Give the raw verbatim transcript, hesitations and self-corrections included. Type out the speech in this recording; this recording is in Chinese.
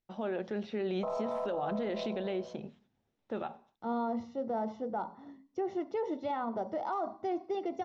或者就是离奇死亡，这也是一个类型，对吧？嗯，是的，是的，就是就是这样的。对，哦，对，那个叫